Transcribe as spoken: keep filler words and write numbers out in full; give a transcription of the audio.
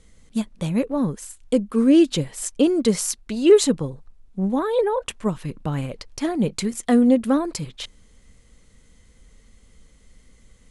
Yet there it was, egregious, indisputable. Why not profit by it, turn it to its own advantage?